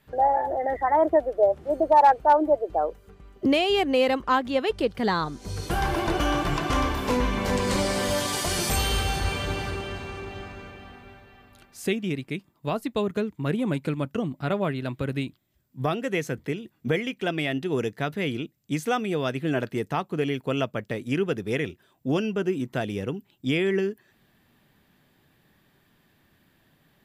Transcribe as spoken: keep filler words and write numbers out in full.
நேயர் நேரம் ஆகியவை கேட்கலாம். செய்தி அறிக்கை வாசிப்பவர்கள் மரிய மைக்கேல் மற்றும் அறவாழ் இளம்பருதி. வங்கதேசத்தில் வெள்ளிக்கிழமை அன்று ஒரு கஃபேயில் இஸ்லாமியவாதிகள் நடத்திய தாக்குதலில் கொல்லப்பட்ட இருபது பேரில் ஒன்பது இத்தாலியரும் ஏழு